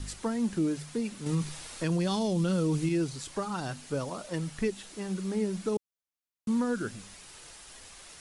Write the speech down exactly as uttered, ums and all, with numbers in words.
sprang to his feet, and, and we all know he is a spry fella, and pitched into me as though to murder him.